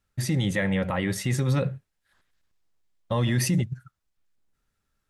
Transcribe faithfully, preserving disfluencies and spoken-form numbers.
游戏你讲你有打游戏是不是？然后游戏你